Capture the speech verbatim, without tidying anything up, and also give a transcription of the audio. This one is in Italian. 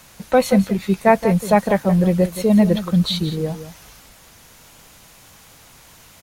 È poi semplificata in Sacra Congregazione del Concilio.